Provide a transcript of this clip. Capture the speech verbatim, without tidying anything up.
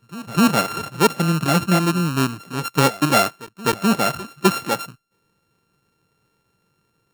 Durach wird von dem gleichnamigen Nebenkloster Ulla, der Durach, geschlossen.